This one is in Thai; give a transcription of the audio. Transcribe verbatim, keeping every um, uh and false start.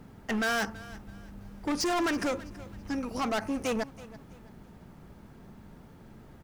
อันมากกูเชื่อว่ามันคือมันคือความรักจริงๆอะ